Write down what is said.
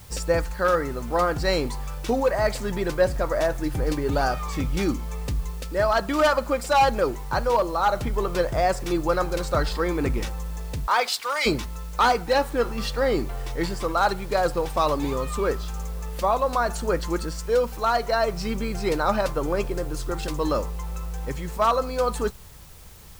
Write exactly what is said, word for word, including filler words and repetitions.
Steph Curry, LeBron James, who would actually be the best cover athlete for N B A Live to you? Now, I do have a quick side note. I know a lot of people have been asking me when I'm going to start streaming again. I stream. I definitely stream. It's just a lot of you guys don't follow me on Twitch. Follow my Twitch, which is still Fly Guy G B G, and I'll have the link in the description below. If you follow me on Twitch,